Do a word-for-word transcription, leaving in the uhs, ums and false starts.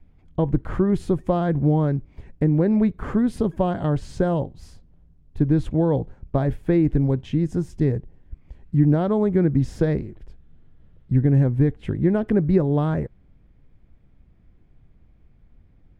of the crucified one. And when we crucify ourselves to this world by faith in what Jesus did, you're not only going to be saved, you're going to have victory. You're not going to be a liar.